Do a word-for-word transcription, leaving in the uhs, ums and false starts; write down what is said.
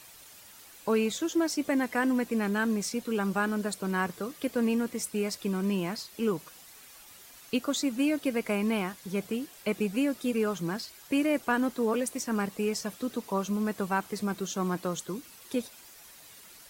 Ο Ιησούς μας είπε να κάνουμε την ανάμνηση του λαμβάνοντας τον άρτο και τον ίνο της Θείας Κοινωνίας, Λουκ είκοσι δύο και δεκαεννέα, γιατί, επειδή ο Κύριος μας, πήρε επάνω του όλες τις αμαρτίες αυτού του κόσμου με το βάπτισμα του σώματός του, και